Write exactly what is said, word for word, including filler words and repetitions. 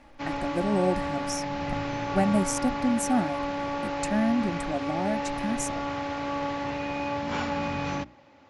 at the little old house. When they stepped inside, it turned into a large castle.